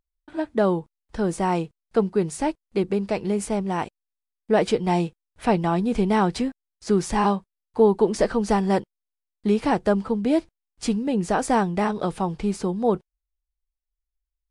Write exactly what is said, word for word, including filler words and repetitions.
Lắc đầu, thở dài, cầm quyển sách để bên cạnh lên xem lại. Loại chuyện này, phải nói như thế nào chứ, dù sao, cô cũng sẽ không gian lận. Lý Khả Tâm không biết, chính mình rõ ràng đang ở phòng thi số một.